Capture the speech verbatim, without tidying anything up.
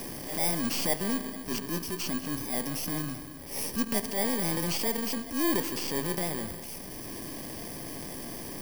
And then suddenly, his boots would sink from head and sing. He pecked at it, and instead it was a beautiful silver bell.